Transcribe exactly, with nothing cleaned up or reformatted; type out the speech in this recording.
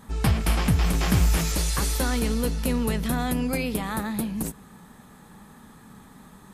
I saw you looking with hungry eyes.